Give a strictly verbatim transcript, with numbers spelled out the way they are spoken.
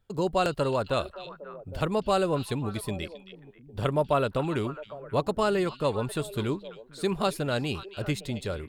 రాజగోపాల తరువాత ధర్మపాల వంశం ముగిసింది, ధర్మపాల తమ్ముడు వకపాల యొక్క వంశస్థులు సింహాసనాన్ని అధిష్ఠించారు.